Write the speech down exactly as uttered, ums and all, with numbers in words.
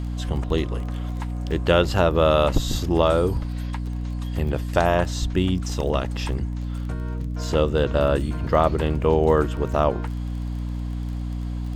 completely. It does have a slow and a fast speed selection, so that uh, you can drive it indoors without